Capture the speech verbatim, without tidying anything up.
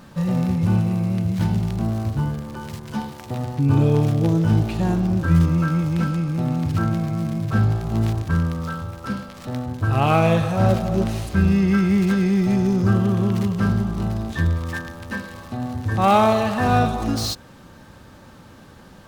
No one can be. I have the fields, I have the